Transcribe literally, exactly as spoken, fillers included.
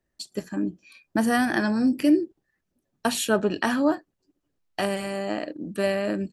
مش تفهمني. مثلا انا ممكن اشرب القهوة آه ب...